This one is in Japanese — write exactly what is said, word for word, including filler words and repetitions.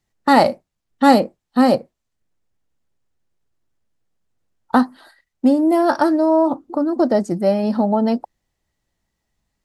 はい。はい。はい。あ、みんな、あの、この子たち全員保護猫